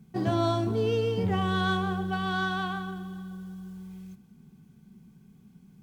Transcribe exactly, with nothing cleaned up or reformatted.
Lo miraba.